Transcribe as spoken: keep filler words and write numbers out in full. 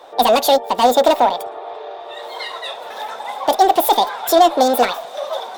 is a luxury for those who can afford it. But in the Pacific, tuna means life.